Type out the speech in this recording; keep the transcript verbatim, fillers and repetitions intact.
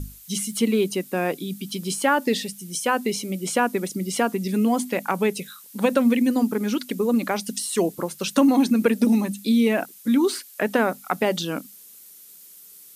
десятилетий. Это и пятидесятые, шестидесятые, семидесятые, восьмидесятые, девяностые. А в, этих, в этом временном промежутке было, мне кажется, все просто, что можно придумать. И плюс это, опять же,